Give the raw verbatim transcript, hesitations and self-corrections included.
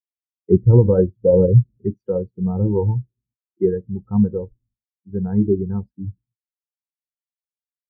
a televised ballet. It stars Tamara Rojo, Irek Mukhamedov, Zenaida Yanowski.